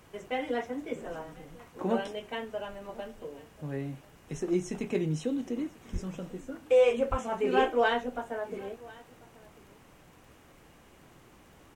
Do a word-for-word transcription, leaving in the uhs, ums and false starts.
J'espère que la chanter, ça va. Comment on cante la même canto. Oui. Et, et c'était quelle émission de télé qu'ils ont chanté ça? Et je passe à la télé. Ouais, je passe à la télé.